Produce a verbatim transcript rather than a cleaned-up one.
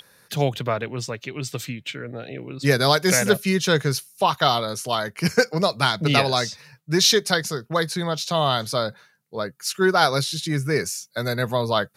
talked about it was like it was the future and that it was yeah they're like this better. Is the future because fuck artists like well not that but yes. They were like this shit takes like way too much time so like screw that let's just use this and then everyone was like